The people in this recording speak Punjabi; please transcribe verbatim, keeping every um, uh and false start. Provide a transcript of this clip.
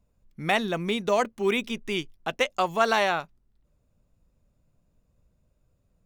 ਮੈਂ ਲੰਮੀ ਦੌੜ ਪੂਰੀ ਕੀਤੀ ਅਤੇ ਅੱਵਲ ਆਇਆ।